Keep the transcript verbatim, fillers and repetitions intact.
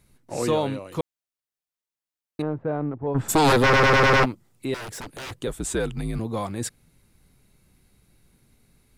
oj, som oj, oj. Sen på fyra år Ericsson ökar försäljningen organiskt.